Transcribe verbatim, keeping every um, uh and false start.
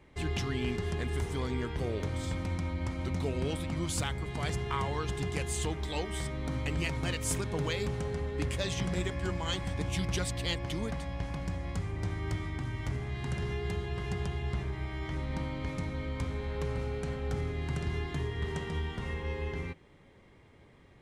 your dream and fulfilling your goals. The goals that you have sacrificed hours to get so close and yet let it slip away because you made up your mind that you just can't do it.